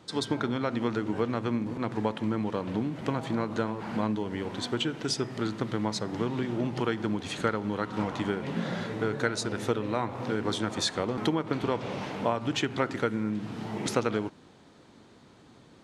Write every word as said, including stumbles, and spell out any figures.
Să vă spun că noi, la nivel de guvern, avem aprobat un memorandum. Până la final de an două mii optsprezece, trebuie să prezentăm pe masa guvernului un proiect de modificare a unor acte normative care se referă la evaziunea fiscală, tocmai pentru a aduce practica din statele europene